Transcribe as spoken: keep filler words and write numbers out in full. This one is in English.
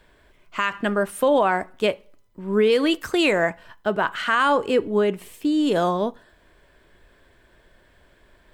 Hack number four, get really clear about how it would feel